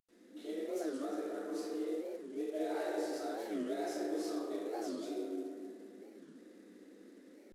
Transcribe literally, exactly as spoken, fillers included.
que ele precisa fazer para conseguir liberar isso, sabe? Liberar essa emoção que ele está sentindo.